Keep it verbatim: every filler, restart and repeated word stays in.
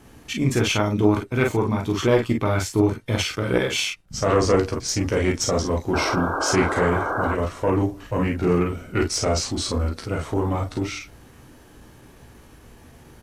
Since Sándor, református lelkipásztor, Esperes. Szárazajta szinte hétszáz lakosú székely magyar falu, amiből ötszázhuszonöt református.